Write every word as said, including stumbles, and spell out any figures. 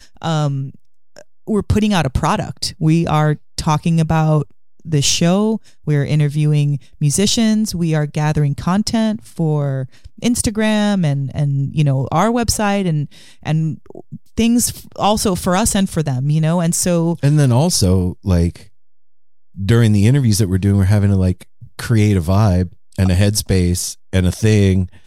um, we're putting out a product. We are talking about the show. We're interviewing musicians. We are gathering content for Instagram and, and, you know, our website and, and things also for us and for them, you know? And so, and then also like during the interviews that we're doing, we're having to like create a vibe and a headspace and a thing